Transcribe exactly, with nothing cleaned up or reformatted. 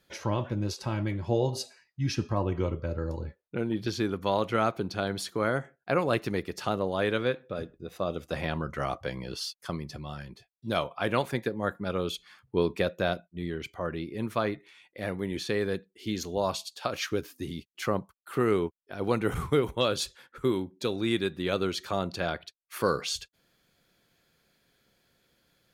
Trump and this timing holds, you should probably go to bed early. No need to see the ball drop in Times Square. I don't like to make a ton of light of it, but the thought of the hammer dropping is coming to mind. No, I don't think that Mark Meadows will get that New Year's party invite. And when you say that he's lost touch with the Trump crew, I wonder who it was who deleted the other's contact first.